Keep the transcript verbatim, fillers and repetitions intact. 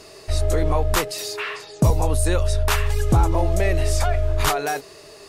Three more bitches, four more zips, five more minutes. All I